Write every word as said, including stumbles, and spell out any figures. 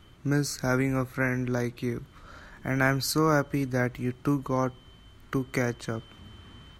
miss having a friend like you, and I'm so happy that you two got to catch up.